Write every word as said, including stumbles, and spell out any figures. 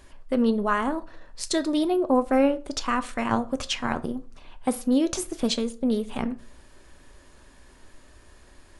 The meanwhile stood leaning over the taffrail with Charlie, as mute as the fishes beneath him.